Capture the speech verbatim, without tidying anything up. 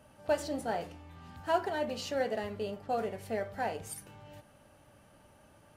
Questions like, how can I be sure that I'm being quoted a fair price?